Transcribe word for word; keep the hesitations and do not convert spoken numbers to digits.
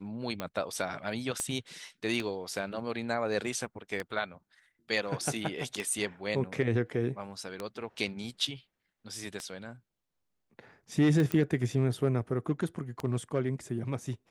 muy matado. O sea, a mí yo sí, te digo, o sea, no me orinaba de risa porque de plano, pero sí, es que sí es Ok, bueno. ok. Vamos a ver otro, Kenichi, no sé si te suena. Sí, ese fíjate que sí me suena, pero creo que es porque conozco a alguien que se llama así.